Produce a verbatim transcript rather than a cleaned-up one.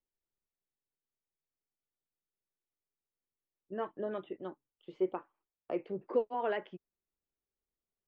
Non, non, non, tu, non, tu sais pas. Avec ton corps là qui